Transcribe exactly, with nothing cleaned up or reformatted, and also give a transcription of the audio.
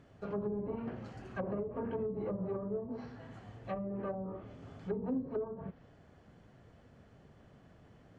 Opportunity, I'm thankful to the, uh, the audience, and uh, with this, Lord,